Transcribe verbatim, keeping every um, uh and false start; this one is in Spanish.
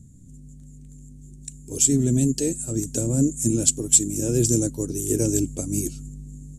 Posiblemente habitaban en las proximidades de la cordillera del Pamir.